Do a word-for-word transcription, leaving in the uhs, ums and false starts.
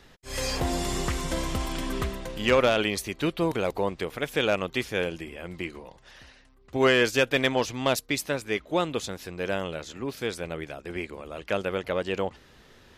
Y ahora el Instituto Glaucón te ofrece la noticia del día en Vigo. Pues ya tenemos más pistas de cuándo se encenderán las luces de Navidad de Vigo. El alcalde Abel Caballero